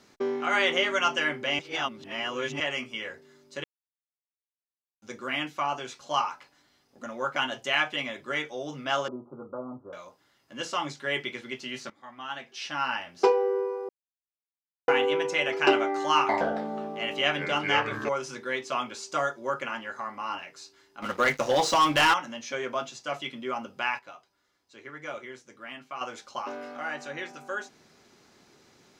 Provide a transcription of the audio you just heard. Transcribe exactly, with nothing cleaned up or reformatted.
Alright, hey everyone out there in Bam, and Lewis Heading here. Today, the grandfather's clock. We're going to work on adapting a great old melody to the banjo. And this song is great because we get to use some harmonic chimes. Try and imitate a kind of a clock. And if you haven't done that before, this is a great song to start working on your harmonics. I'm going to break the whole song down and then show you a bunch of stuff you can do on the backup. So here we go. Here's the grandfather's clock. Alright, so here's the first...